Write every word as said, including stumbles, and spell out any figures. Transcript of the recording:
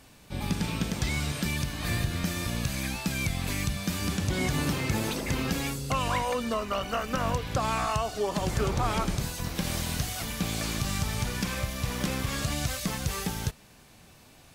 Oh no no no no！ 大火好可怕！